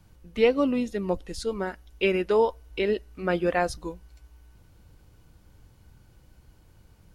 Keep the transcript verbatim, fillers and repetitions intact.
Diego Luis de Moctezuma heredó el mayorazgo.